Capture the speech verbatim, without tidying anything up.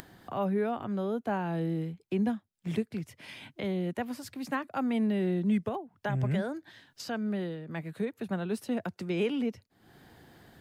og høre om noget, der øh, ender lykkeligt. Øh, derfor så skal vi snakke om en øh, ny bog, der er mm-hmm. på gaden, som øh, man kan købe, hvis man har lyst til at dvæle lidt